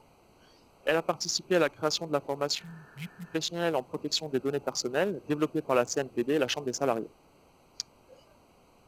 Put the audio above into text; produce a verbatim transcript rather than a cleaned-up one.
Elle a participé à la création de la formation professionnelle en protection des données personnelles développée par la C N P D et la Chambre des salariés.